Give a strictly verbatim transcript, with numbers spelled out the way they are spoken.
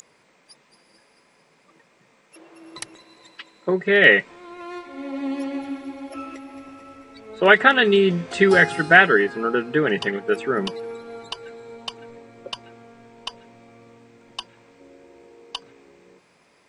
Okay. So I kind of need two extra batteries in order to do anything with this room.